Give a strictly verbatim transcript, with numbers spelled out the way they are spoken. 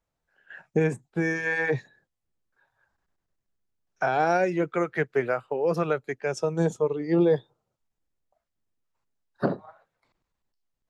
Este, ay, yo creo que pegajoso, la picazón es horrible.